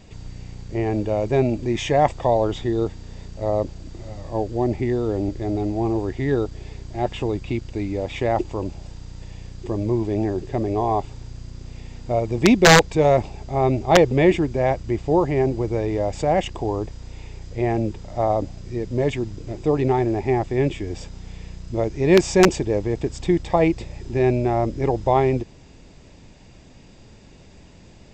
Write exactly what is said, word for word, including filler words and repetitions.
And uh, then these shaft collars here, uh, uh, one here and, and then one over here, actually keep the uh, shaft from from moving or coming off. Uh, the V-belt, uh, um, I had measured that beforehand with a uh, sash cord, and uh, it measured thirty-nine and a half inches. But it is sensitive. If it's too tight, then um, it'll bind